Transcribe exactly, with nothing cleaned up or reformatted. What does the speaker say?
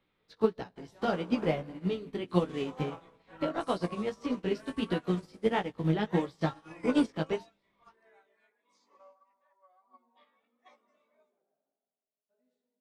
Ascoltate storie di Bren mentre correte. È una cosa che mi ha sempre stupito, è considerare come la corsa unisca persone.